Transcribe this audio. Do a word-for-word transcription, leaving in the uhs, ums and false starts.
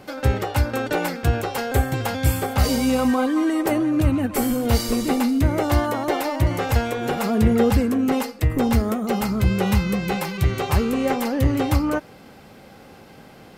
అయ్య మల్లి వెన్నెన తాపిదిన్నా నాను దిన్నెక్కునా అయ్య మల్లి